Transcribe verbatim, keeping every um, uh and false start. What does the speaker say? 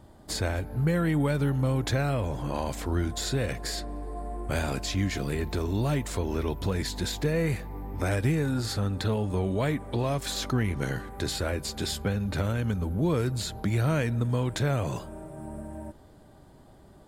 It's at Merriweather Motel off Route six. Well, it's usually a delightful little place to stay. That is, until the White Bluff Screamer decides to spend time in the woods behind the motel.